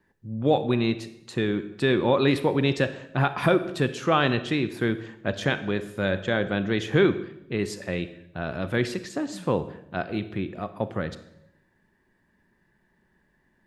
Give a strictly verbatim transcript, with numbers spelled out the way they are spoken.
what we need to do, or at least what we need to uh, hope to try and achieve through a chat with uh, Jared Van Driesch, who is a, uh, a very successful uh, E P operator.